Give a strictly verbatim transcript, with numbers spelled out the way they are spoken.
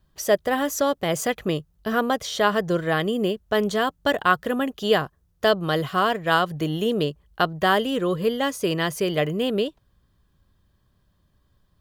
सत्रह सौ पैंसठ में अहमद शाह दुर्रानी ने पंजाब पर आक्रमण किया तब मल्हार राव दिल्ली में अब्दाली रोहिल्ला सेना से लड़ने में